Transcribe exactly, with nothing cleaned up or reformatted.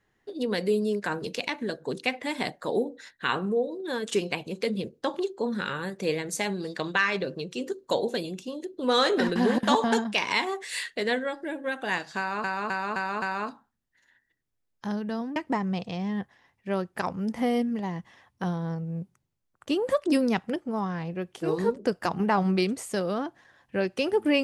Nhưng mà tuy nhiên còn những cái áp lực của các thế hệ cũ, họ muốn uh, truyền đạt những kinh nghiệm tốt nhất của họ, thì làm sao mà mình combine được những kiến thức cũ và những kiến thức mới mà mình muốn tốt tất cả, thì nó rất rất rất là khó. Ừ đúng, các bà mẹ, rồi cộng thêm là ờ, kiến thức du nhập nước ngoài, rồi kiến thức Đúng. từ cộng đồng bỉm sữa, rồi kiến thức riêng